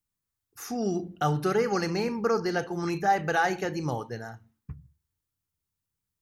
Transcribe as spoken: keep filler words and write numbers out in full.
Fu autorevole membro della comunità ebraica di Modena.